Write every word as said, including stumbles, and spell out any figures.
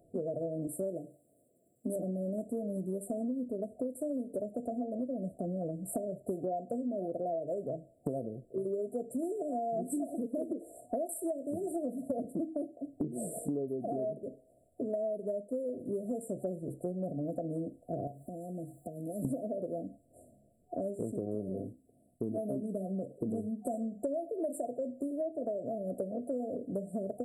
llegar de Venezuela. Mi hermana tiene diez años y tú la escuchas y crees que estás hablando con española, ¿sabes? Que yo antes me burlaba de ella. Claro. Y digo que tía, hostia, tía. La verdad que, y es eso, pues, es que mi hermana también ama España, la verdad. Así que, bueno, mira, me, me encantó conversar contigo, pero bueno, tengo que dejarte